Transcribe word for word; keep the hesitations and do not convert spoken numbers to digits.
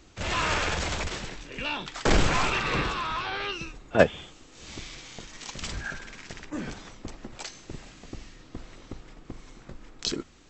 Nice.